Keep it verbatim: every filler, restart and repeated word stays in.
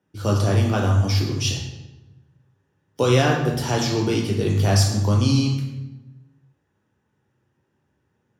رادیکال‌ترین قدم‌ها شروع میشه. باید به تجربه‌ای که داریم کسب می‌کنیم